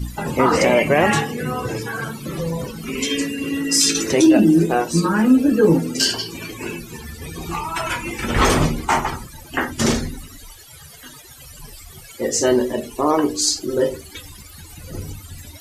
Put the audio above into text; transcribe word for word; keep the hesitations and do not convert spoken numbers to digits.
Here's the turn it round. Take that fast. Mind the door. It's an advanced lift